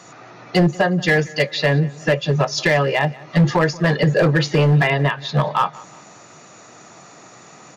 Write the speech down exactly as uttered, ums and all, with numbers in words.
In some jurisdictions, such as Australia, enforcement is overseen by a national office.